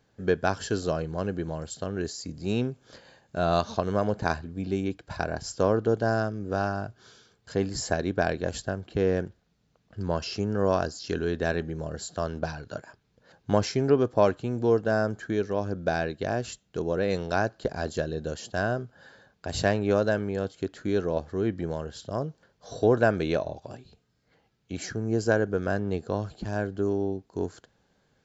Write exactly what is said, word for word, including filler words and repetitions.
به بخش زایمان بیمارستان رسیدیم، خانومم رو تحویل یک پرستار دادم و خیلی سریع برگشتم که ماشین رو از جلوی در بیمارستان بردارم. ماشین رو به پارکینگ بردم. توی راه برگشت دوباره انقدر که عجله داشتم، قشنگ یادم میاد که توی راهروی بیمارستان خوردم به یه آقایی. ایشون یه ذره به من نگاه کرد و گفت